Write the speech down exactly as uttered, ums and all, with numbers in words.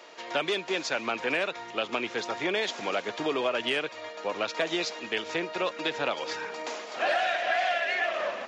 También piensan mantener las manifestaciones como la que tuvo lugar ayer por las calles del centro de Zaragoza.